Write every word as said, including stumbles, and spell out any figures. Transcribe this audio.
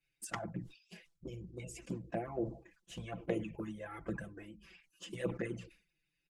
sabe? E nesse quintal tinha pé de goiaba também, tinha pé de